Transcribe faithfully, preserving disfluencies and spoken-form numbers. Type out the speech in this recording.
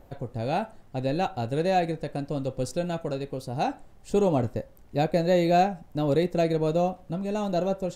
ಕೊಟ್ಟಾಗ ಅದೆಲ್ಲ ಅದರದೇ ಆಗಿರ್ತಕ್ಕಂಥ ಒಂದು ಫಸಲನ್ನು ಕೊಡೋದಕ್ಕೂ ಸಹ ಶುರು ಮಾಡುತ್ತೆ. ಯಾಕೆಂದರೆ ಈಗ ನಾವು ರೈತರಾಗಿರ್ಬೋದು, ನಮಗೆಲ್ಲ ಒಂದು ಅರವತ್ತು ವರ್ಷ